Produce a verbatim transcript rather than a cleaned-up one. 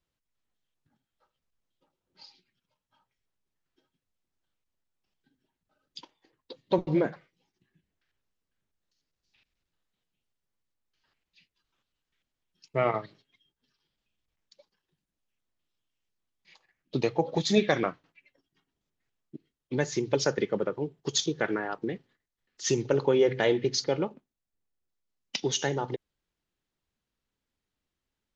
तो, तो मैं हाँ, तो देखो कुछ नहीं करना। मैं सिंपल सा तरीका बताता हूँ, कुछ नहीं करना है आपने। सिंपल कोई एक टाइम फिक्स कर लो, उस टाइम आपने